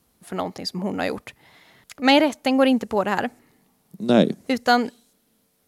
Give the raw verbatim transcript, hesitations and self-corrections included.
för någonting som hon har gjort. Men rätten går inte på det här. Nej. Utan